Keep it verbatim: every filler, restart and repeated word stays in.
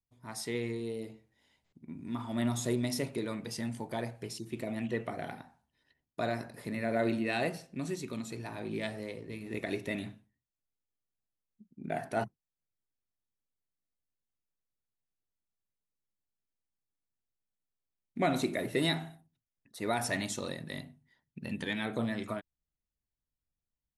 Hace más o menos seis meses que lo empecé a enfocar específicamente para, para generar habilidades. No sé si conoces las habilidades de, de, de calistenia. La estás. Bueno, sí, calistenia se basa en eso de, de- de entrenar con el, con